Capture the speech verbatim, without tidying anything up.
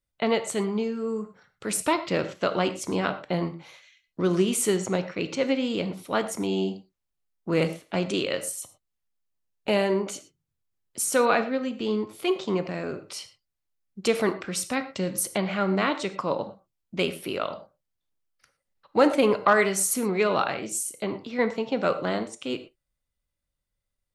And it's a new perspective that lights me up and releases my creativity and floods me with ideas. And so I've really been thinking about different perspectives and how magical they feel. One thing artists soon realize, and here I'm thinking about landscape